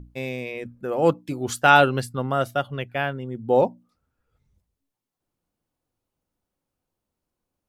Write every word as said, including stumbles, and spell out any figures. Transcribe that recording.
ε, ό,τι γουστάρουν μες στην ομάδα θα έχουν κάνει, μην πω.